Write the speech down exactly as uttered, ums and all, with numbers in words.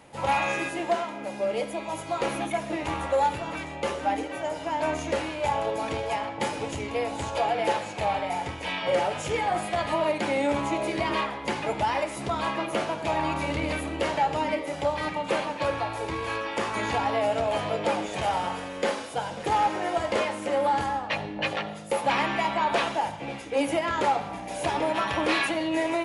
Прошу тебя, как говорится, пластмассу закрыть глаза. Творится хороший ум у меня. Учили в школе, а в школе я училась на двойке, и учителя ругались матом за такой нигилизм. Не давали дипломов за такой популизм. Не жали рук, потому что закон было весело. Стань для кого-то идеалом, самым охуительным.